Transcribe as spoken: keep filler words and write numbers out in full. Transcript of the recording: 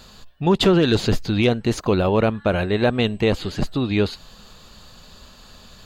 Muchos de los estudiantes colaboran paralelamente a sus estudios